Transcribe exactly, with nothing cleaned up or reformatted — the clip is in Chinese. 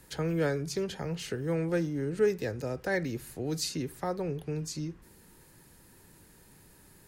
成员经常使用位于瑞典的代理服务器发动攻击。